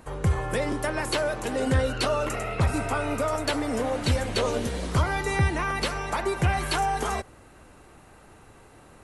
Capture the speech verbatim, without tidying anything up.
Mental a circle in a town. Body pan ground and me know game done. Already a night, body cry.